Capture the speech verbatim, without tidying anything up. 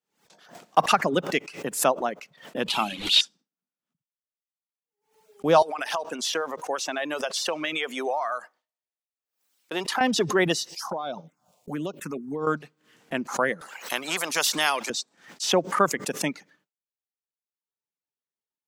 apocalyptic, it felt like at times. We all want to help and serve, of course, and I know that so many of you are. But in times of greatest trial, we look to the word and prayer. And even just now, just so perfect to think